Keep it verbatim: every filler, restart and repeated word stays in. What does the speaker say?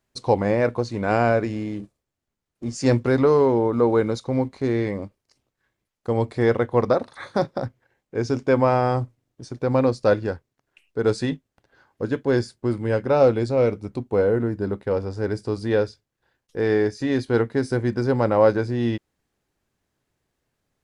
comer, cocinar y, y siempre lo, lo bueno es como que, como que recordar. Es el tema, es el tema nostalgia. Pero sí, oye, pues, pues muy agradable saber de tu pueblo y de lo que vas a hacer estos días. Eh, sí, espero que este fin de semana vayas